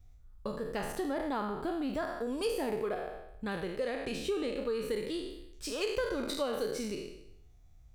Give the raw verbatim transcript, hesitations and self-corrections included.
ఒక కస్టమర్ నా ముఖం మీద ఉమ్మేశాడు కూడా. నా దగ్గర టిష్యూ లేకపోయేసరికి చేత్తో తుడుచుకోవాల్సి వచ్చింది.